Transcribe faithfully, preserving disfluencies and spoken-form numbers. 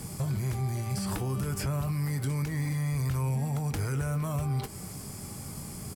همین نیست، خودتم میدونی اینو، دل من